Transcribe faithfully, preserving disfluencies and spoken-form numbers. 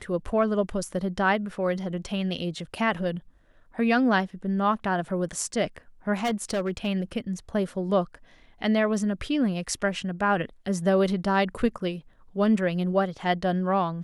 to a poor little puss that had died before it had attained the age of cathood. Her young life had been knocked out of her with a stick. Her head still retained the kitten's playful look, and there was an appealing expression about it, as though it had died quickly, wondering in what it had done wrong.